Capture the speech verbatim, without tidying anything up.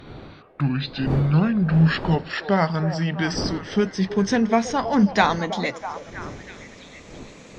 Durch den neuen Duschkopf sparen Sie bis zu vierzig Prozent Wasser und damit letztlich